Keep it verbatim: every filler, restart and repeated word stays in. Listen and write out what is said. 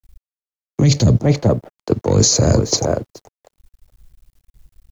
Break up, break up, the boy said. said.